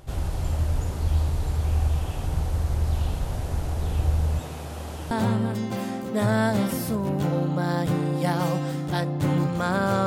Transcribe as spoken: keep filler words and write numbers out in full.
na sumayaw at tumaw.